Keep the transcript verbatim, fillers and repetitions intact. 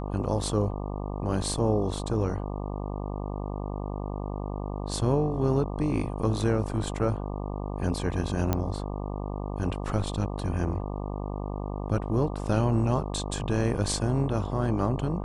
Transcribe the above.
and also my soul stiller. So will it be, O Zarathustra, answered his animals, and pressed up to him. But wilt thou not today ascend a high mountain?